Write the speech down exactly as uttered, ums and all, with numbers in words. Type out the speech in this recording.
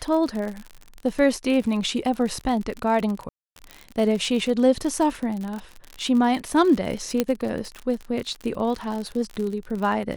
told her, the first evening she ever spent at Gardencourt, that if she should live to suffer enough, she might some day see the ghost with which the old house was duly provided.